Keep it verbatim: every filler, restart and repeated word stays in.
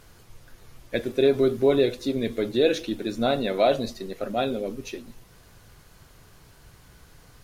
Это требует более активной поддержки и признания важности неформального обучения.